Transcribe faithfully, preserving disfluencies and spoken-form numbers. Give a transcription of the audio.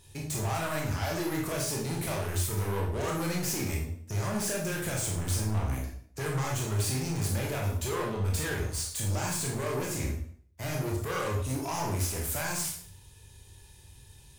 To honoring highly requested new colors for their award-winning seating, they always have their customers in mind. Their modular seating is made out of durable materials to last and grow with you. And with Burrow, you always get fast,